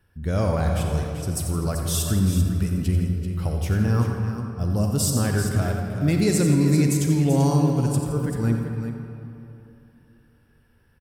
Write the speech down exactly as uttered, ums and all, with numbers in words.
go, actually, since we're like a streaming, binging culture now. I love the Snyder Cut. Maybe as a movie it's too long, but it's a perfect length.